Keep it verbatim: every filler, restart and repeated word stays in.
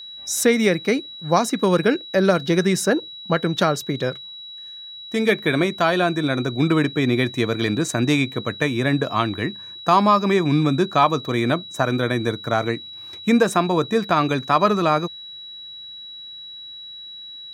செய்தி அறிக்கை வாசிப்பவர்கள் L R Jagadeesan மற்றும் சார்ல்ஸ் பீட்டர். திங்கட்கிழமை தாய்லாந்தில் நடந்த குண்டுவெடிப்பை நிகழ்த்தியவர்கள் என்று சந்தேகிக்கப்பட்ட இரண்டு ஆண்கள் தாமாகவே முன்வந்து காவல்துறையினர் சரணடைந்திருக்கிறார்கள். இந்த சம்பவத்தில் தாங்கள் தவறுதலாக